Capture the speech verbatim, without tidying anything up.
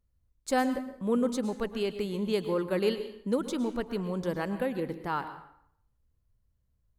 சந்த் முன்னூற்று முப்பத்தி எட்டு இந்திய கோல்களில் நூற்று முப்பத்தி மூன்று ரன்கள் எடுத்தார்.